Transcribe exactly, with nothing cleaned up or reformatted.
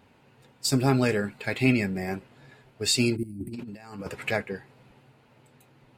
Sometime later, Titanium Man was seen being beaten down by the Protector.